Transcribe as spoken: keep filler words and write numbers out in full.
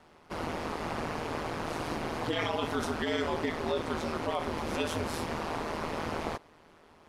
Camera lifters are good. We'll keep the lifters in the proper positions.